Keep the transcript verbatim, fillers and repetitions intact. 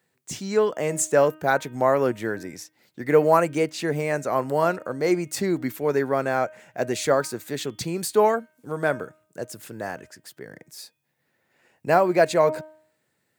teal and stealth Patrick Marleau jerseys. You're going to want to get your hands on one or maybe two before they run out at the Sharks official team store. Remember, that's a Fanatics experience. Now we got y'all